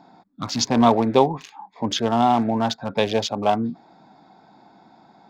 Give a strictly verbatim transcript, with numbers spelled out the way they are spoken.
El sistema Windows funciona amb una estratègia semblant.